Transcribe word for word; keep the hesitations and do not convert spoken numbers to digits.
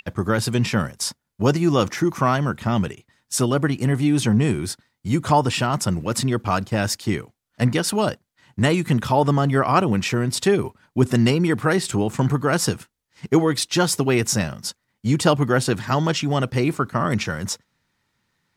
at Progressive Insurance. Whether you love true crime or comedy, celebrity interviews or news, you call the shots on what's in your podcast queue. And guess what? Now you can call them on your auto insurance too with the Name Your Price tool from Progressive. It works just the way it sounds. You tell Progressive how much you want to pay for car insurance,